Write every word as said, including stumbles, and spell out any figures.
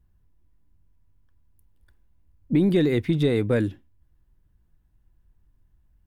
Ɓingel e fija e ball.